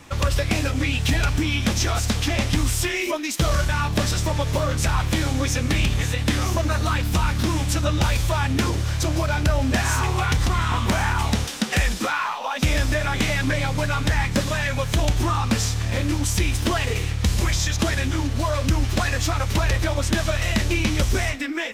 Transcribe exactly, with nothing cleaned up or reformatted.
Where's the enemy? Can I be just? Can't you see? From these third eye verses from a bird's eye view. Is it me? Is it you? From that life I grew to the life I knew, to what I know now. So I crown, bow, and bow. I am that I am, may I when I'm back the land with full promise and new seeds planted. Wishes grant a new world, new planet, try to plan it. There was never any abandonment.